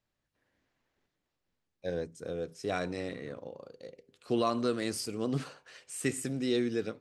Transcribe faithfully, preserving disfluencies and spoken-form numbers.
Evet, evet. Yani e, o, e, kullandığım enstrümanım sesim diyebilirim.